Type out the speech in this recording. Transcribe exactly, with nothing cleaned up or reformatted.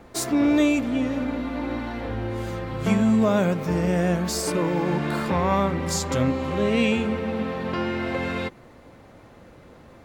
Need you, you are there so constantly.